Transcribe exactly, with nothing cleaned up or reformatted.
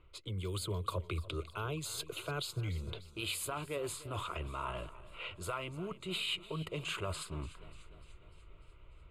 Im Josua Kapitel eins, Vers neun. Ich sage es noch einmal, sei mutig und entschlossen.